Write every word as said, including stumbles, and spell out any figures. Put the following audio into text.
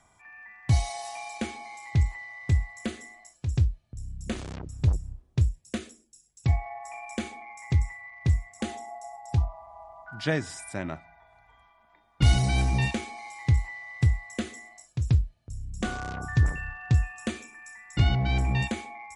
Jazz scena.